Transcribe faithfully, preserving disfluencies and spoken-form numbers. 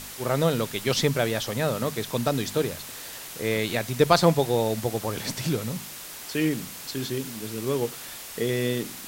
currando en lo que yo siempre había soñado, ¿no? Que es contando historias. Eh, y a ti te pasa un poco, un poco por el estilo, ¿no? Sí, sí, sí, desde luego. Eh,